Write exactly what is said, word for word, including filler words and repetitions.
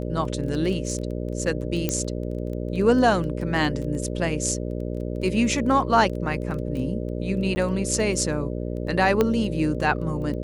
"Not in the least," said the beast. "You alone command in this place. If you should not like my company, you need only say so, and I will leave you that moment."